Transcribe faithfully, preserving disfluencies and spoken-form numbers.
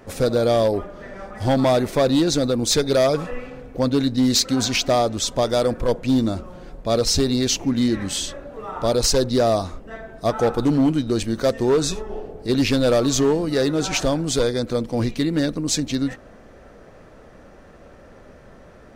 O federal Romário Farias, uma denúncia grave, quando ele diz que os estados pagaram propina para serem escolhidos para sediar a Copa do Mundo de dois mil e quatorze, ele generalizou e aí nós estamos é, entrando com requerimento no sentido de